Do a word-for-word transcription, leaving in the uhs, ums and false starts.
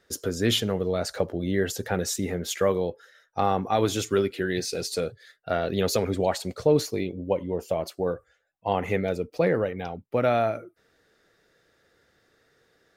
his position over the last couple of years to kind of see him struggle. Um, I was just really curious as to, uh, you know, someone who's watched him closely, what your thoughts were on him as a player right now. But uh,